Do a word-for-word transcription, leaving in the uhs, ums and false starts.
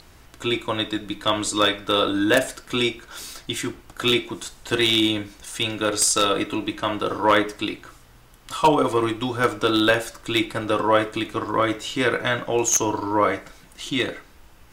click on it, it becomes like the left click. If you click with three fingers, uh, it will become the right click. However, we do have the left click and the right click right here, and also right here.